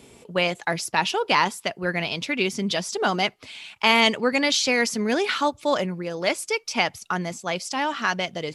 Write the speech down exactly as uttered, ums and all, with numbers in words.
with our special guest that we're going to introduce in just a moment. And we're going to share some really helpful and realistic tips on this lifestyle habit that is